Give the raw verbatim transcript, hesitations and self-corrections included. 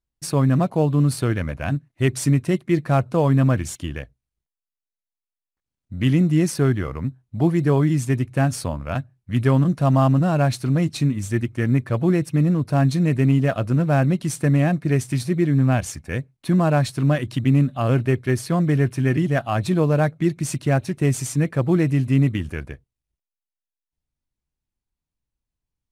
oynamak olduğunu söylemeden, hepsini tek bir kartta oynama riskiyle. Bilin diye söylüyorum, bu videoyu izledikten sonra, videonun tamamını araştırma için izlediklerini kabul etmenin utancı nedeniyle adını vermek istemeyen prestijli bir üniversite, tüm araştırma ekibinin ağır depresyon belirtileriyle acil olarak bir psikiyatri tesisine kabul edildiğini bildirdi.